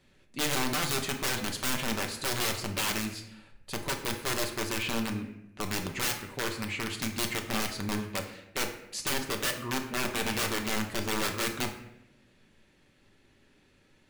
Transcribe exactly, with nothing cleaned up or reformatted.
You know, those are the two players in expansion that still have some bodies to quickly fill this position, and they'll be the draft, of course, and I'm sure Steve Dietrich will make some move, but it stinks that that group won't be together again because they were a great group.